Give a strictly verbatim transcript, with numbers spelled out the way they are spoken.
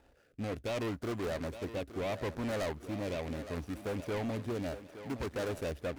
Mortarul trebuie amestecat cu apă până la obținerea unei consistențe omogene, după care se așteaptă